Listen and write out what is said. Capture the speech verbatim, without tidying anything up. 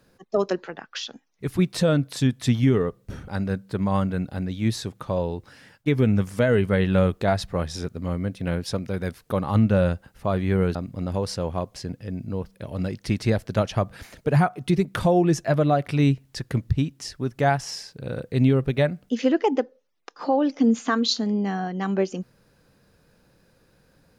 the total production. If we turn to, to Europe and the demand and, and the use of coal, given the very, very low gas prices at the moment, you know, some they've gone under five euros on the wholesale hubs in, in North on the T T F, the Dutch hub. But how do you think coal is ever likely to compete with gas uh, in Europe again? If you look at the coal consumption uh, numbers in